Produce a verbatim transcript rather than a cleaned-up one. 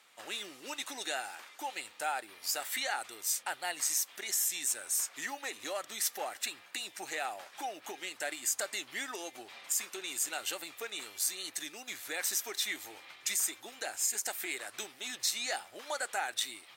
Em um único lugar, comentários afiados, análises precisas e o melhor do esporte em tempo real, com o comentarista Ademir Lobo. Sintonize na Jovem Pan News e entre no universo esportivo, de segunda a sexta-feira, do meio-dia a uma da tarde.